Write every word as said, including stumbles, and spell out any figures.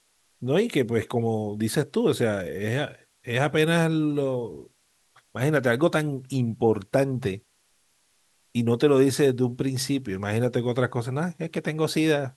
¿no? Y que pues como dices tú, o sea, es, a- es apenas lo, imagínate, algo tan importante y no te lo dice desde un principio. Imagínate que otras cosas, no, es que tengo SIDA.